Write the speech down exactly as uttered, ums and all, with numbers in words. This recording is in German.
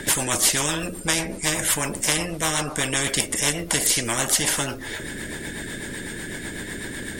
Informationsmenge von n-Bahn benötigt n Dezimalziffern